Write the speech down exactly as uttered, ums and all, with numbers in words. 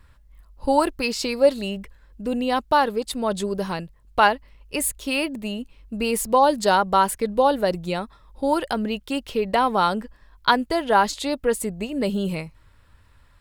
ਹੋਰ ਪੇਸ਼ੇਵਰ ਲੀਗ ਦੁਨੀਆ ਭਰ ਵਿੱਚ ਮੌਜੂਦ ਹਨ, ਪਰ ਇਸ ਖੇਡ ਦੀ ਬੇਸਬਾਲ ਜਾਂ ਬਾਸਕਟਬਾਲ ਵਰਗੀਆਂ ਹੋਰ ਅਮਰੀਕੀ ਖੇਡਾਂ ਵਾਂਗ ਅੰਤਰਰਾਸ਼ਟਰੀ ਪ੍ਰਸਿੱਧੀ ਨਹੀਂ ਹੈ।